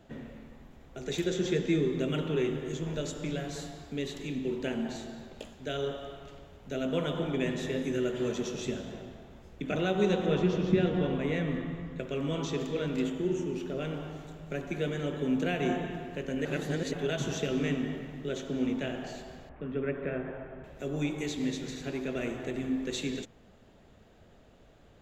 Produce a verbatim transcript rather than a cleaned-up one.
El teixit associatiu de Martorell és un dels pilars més importants de la bona convivència i de la cohesió social. I parlar avui de cohesió social quan veiem que pel món circulen discursos que van pràcticament al contrari, que tendeixen a saturar socialment les comunitats, doncs jo crec que avui és més necessari que mai tenir un teixit